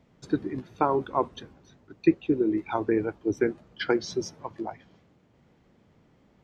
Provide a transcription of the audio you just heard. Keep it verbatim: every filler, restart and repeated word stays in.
Interested in found objects, particularly how they represent traces of life.